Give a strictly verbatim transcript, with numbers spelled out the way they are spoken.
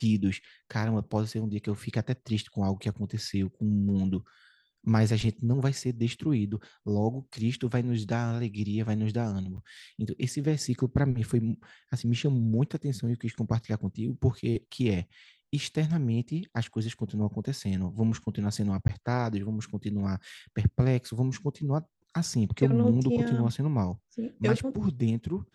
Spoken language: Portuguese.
abatidos. Caramba, pode ser um dia que eu fique até triste com algo que aconteceu com o mundo, mas a gente não vai ser destruído. Logo, Cristo vai nos dar alegria, vai nos dar ânimo. Então, esse versículo, para mim, foi, assim, me chamou muita atenção e eu quis compartilhar contigo, porque que é, externamente, as coisas continuam acontecendo. Vamos continuar sendo apertados, vamos continuar perplexos, vamos continuar assim, porque eu o mundo tinha... continua sendo mal. Sim, mas não... por dentro,